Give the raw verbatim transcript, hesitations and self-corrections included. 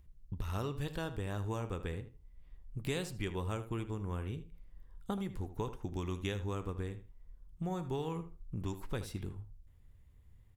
Valve এটা বেয়া হোৱাৰ বাবে গেছ ব্যৱহাৰ কৰিব নোৱাৰি আমি ভোকত শুবলগীয়া হোৱাৰ বাবে মই বৰ দুখ পাইছিলোঁ।